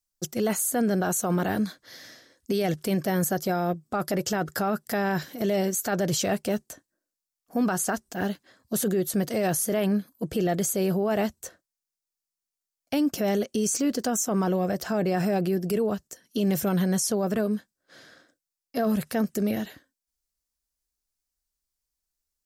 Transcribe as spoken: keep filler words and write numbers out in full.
alltid ledsen den där sommaren. Det hjälpte inte ens att jag bakade kladdkaka eller städade köket. Hon bara satt där och såg ut som ett ösregn och pillade sig i håret. En kväll i slutet av sommarlovet hörde jag högljudd gråt inifrån hennes sovrum. Jag orkar inte mer.